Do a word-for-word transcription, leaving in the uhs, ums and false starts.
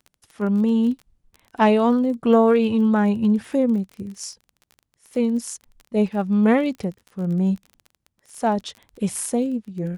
For me, I only glory in my infirmities, since they have merited for me such a Savior.